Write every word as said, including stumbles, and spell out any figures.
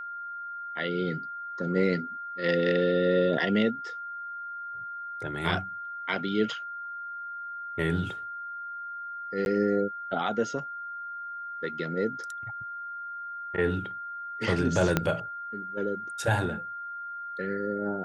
عين. تمام. آه عماد. ع... تمام. عبير. حلو. آه عدسة. ده الجماد. حلو. فاضل البلد بقى. البلد. سهلة. آه